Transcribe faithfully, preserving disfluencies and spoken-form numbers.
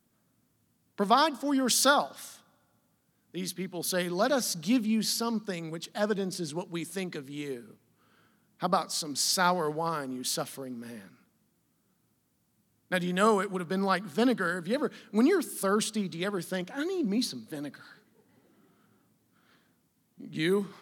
Provide for yourself. These people say, let us give you something which evidences what we think of you. How about some sour wine, you suffering man? Now, do you know it would have been like vinegar? Have you ever, when you're thirsty, do you ever think, I need me some vinegar? You,